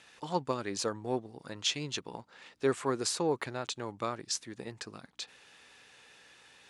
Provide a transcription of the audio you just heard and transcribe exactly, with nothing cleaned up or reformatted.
All bodies are mobile and changeable, therefore the soul cannot know bodies through the intellect.